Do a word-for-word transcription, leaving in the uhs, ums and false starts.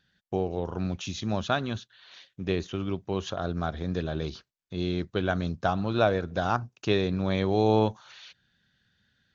por muchísimos años de estos grupos al margen de la ley. Eh, pues lamentamos la verdad que de nuevo